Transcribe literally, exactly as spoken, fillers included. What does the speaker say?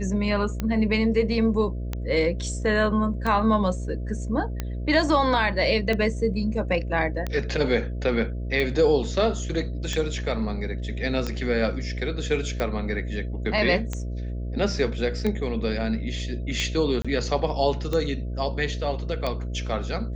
bizim Yalas'ın. Hani benim dediğim bu e, kişisel alanın kalmaması kısmı. Biraz onlarda, evde beslediğin köpeklerde. E tabi tabi. Evde olsa sürekli dışarı çıkarman gerekecek. En az iki veya üç kere dışarı çıkarman gerekecek bu köpeği. Evet. E nasıl yapacaksın ki onu da, yani iş, işte oluyor. Ya sabah altıda, beşte altıda kalkıp çıkaracaksın.